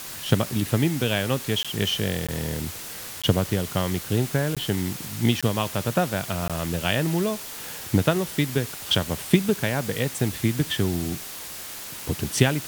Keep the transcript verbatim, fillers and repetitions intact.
לפעמים ברעיונות יש, יש, שמעתי על כמה מקרים כאלה, שמישהו אמר תתה, והמראיין מולו נתן לו פידבק. עכשיו, הפידבק היה בעצם פידבק שהוא פוטנציאלית